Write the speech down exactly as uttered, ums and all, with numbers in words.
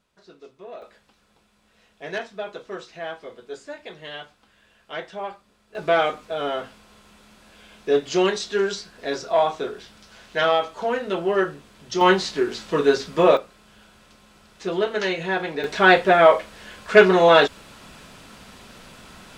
of the book, and that's about the first half of it. The second half, I talk about uh, the joinsters as authors. Now, I've coined the word joinsters for this book to eliminate having to type out criminalized